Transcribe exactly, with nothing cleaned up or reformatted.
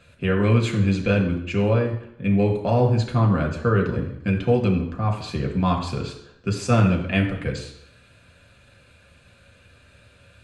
He arose from his bed with joy and woke all his comrades hurriedly and told them the prophecy of Mopsus, the son of Ampycus.